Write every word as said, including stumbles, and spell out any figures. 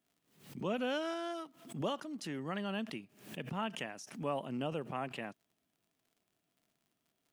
What up? Welcome to Running on Empty, a podcast. Well, another podcast.